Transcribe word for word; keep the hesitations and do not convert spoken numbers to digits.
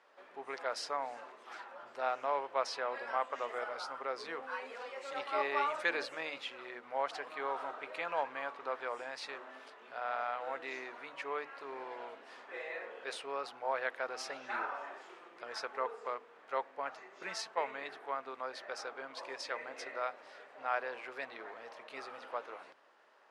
publicação da nova parcial do Mapa da Violência no Brasil, em que, infelizmente, mostra que houve um pequeno aumento da violência, ah, onde vinte e oito pessoas morrem a cada cem mil. Então isso é preocupa, preocupante, principalmente quando nós percebemos que esse aumento se dá na área juvenil, entre quinze e vinte e quatro anos.